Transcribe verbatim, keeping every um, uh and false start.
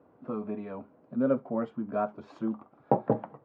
faux video. And then, of course, we've got the soup.